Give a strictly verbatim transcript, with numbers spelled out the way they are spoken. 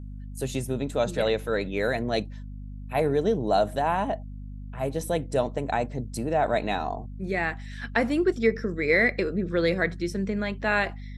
So she's moving to Australia yeah. for a year. And like, I really love that. I just like don't think I could do that right now. Yeah. I think with your career, it would be really hard to do something like that